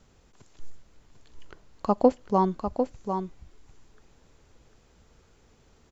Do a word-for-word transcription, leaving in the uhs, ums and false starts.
каков план каков план